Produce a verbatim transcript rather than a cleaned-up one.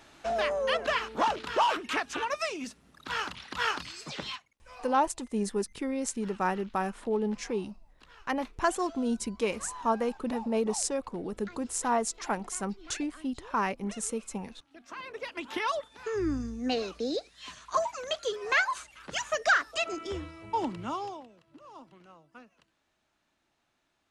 Catch one of these! The last of these was curiously divided by a fallen tree, and it puzzled me to guess how they could have made a circle with a good-sized trunk some two feet high intersecting it. You're trying to get me killed? Hmm, maybe. Oh, Mickey Mouse! You forgot, didn't you? Oh, no. No, no. I...